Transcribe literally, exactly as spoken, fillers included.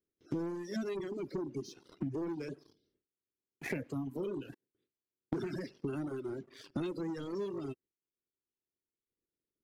Jag hade en gammal kompis, Volle. Heter han Volle? Nej, nej, nej, nej. Han heter Göran.